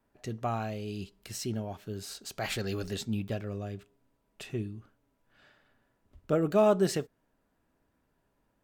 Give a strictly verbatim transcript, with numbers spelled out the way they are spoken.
by casino offers, especially with this new Dead or Alive two. But regardless, if